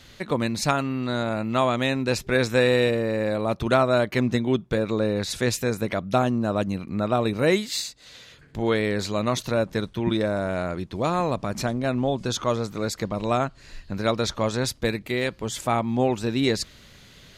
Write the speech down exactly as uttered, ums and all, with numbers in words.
Començant eh, novament després de l'aturada que hem tingut per les festes de Cap d'Any, Nadal i Reis, pues la nostra tertúlia habitual, la Patxanga, en moltes coses de les que parlar, entre altres coses perquè pues, fa molts de dies